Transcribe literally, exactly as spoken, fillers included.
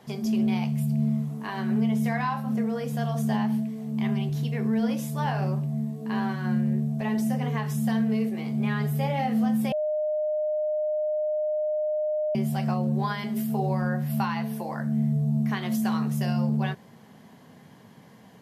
into next. Um, I'm going to start off with the really subtle stuff, and I'm going to keep it really slow, um, but I'm still going to have some movement. Now, instead of, let's say, it's like a one, four, five, four kind of song. So what I'm